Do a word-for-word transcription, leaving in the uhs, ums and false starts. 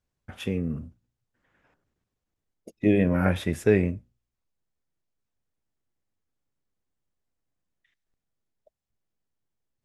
Martin, Steven Martin, isso aí.